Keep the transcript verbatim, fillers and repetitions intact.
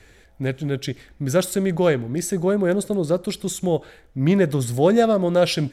Znači, zašto se mi gojimo? Mi se gojimo jednostavno zato što smo, mi ne dozvoljavamo našem